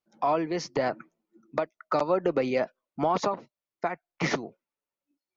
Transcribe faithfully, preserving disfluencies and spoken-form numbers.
Always there, but covered by a mass of fat tissue.